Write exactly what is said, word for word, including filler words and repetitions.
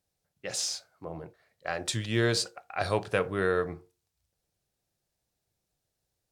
yes moment. Yeah, in two years, I hope that we're